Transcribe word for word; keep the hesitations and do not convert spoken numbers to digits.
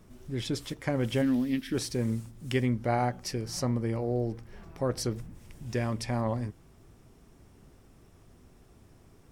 There's just kind of a general interest in getting back to some of the old parts of downtown.